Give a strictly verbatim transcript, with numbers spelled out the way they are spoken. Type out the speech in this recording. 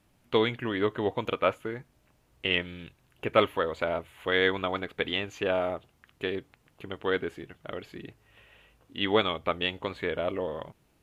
todo incluido que vos contrataste, em, ¿qué tal fue? O sea, ¿fue una buena experiencia? ¿Qué, qué me puedes decir? A ver si... Y bueno, también considerarlo.